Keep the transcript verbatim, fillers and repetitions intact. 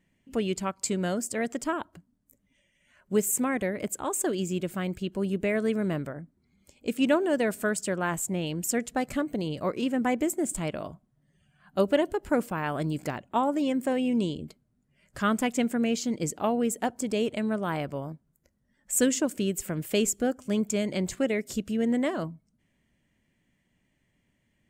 People you talk to most are at the top. With Smarter, it's also easy to find people you barely remember. If you don't know their first or last name, search by company or even by business title. Open up a profile and you've got all the info you need. Contact information is always up to date and reliable. Social feeds from Facebook, LinkedIn, and Twitter keep you in the know.